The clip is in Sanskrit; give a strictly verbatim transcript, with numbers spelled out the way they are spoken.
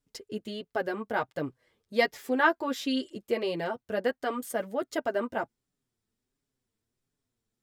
इति पदं प्राप्तम्, यत् फुनाकोशी इत्यनेन प्रदत्तं सर्वोच्चपदं प्राप्तम्।